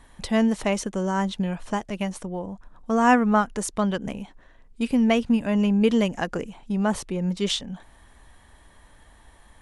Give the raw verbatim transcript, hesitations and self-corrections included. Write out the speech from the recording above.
turned the face of the large mirror flat against the wall, while I remarked despondently, "You can make me only middling ugly. You must be a magician."